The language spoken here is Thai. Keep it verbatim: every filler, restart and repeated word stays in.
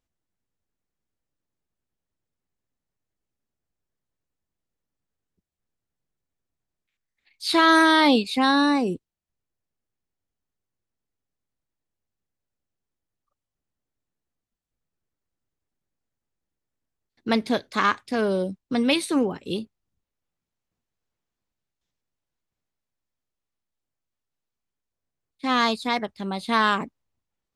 ใช่ใช่มันเถอะทะเธอมันไม่สวยใช่ใช่แบบธรรมชาติ